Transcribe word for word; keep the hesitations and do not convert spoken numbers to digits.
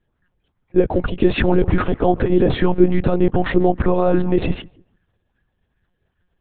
La complication la plus fréquente est la survenue d'un épanchement pleural nécessitant